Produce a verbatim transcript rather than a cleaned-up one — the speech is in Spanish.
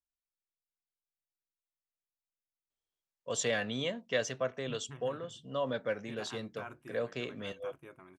Oceanía, que hace parte de los polos. No, me perdí, lo Mira, siento. Antártida, Creo que recuerda que me... Antártida también